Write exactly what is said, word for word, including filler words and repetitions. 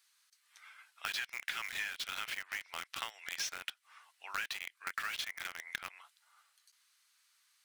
I didn't come here to have you read my palm, he said, already regretting having come.